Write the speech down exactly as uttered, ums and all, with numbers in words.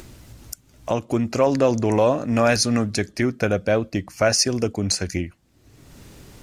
El control del dolor no és un objectiu terapèutic fàcil d'aconseguir.